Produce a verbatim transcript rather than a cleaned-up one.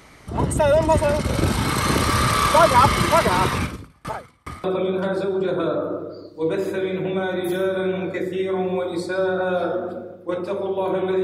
Acelerando, acelerando. Devagar, devagar. Vai. خلق منها زوجها وبث منهما رجالا كثيرا ونساء واتقوا الله الذي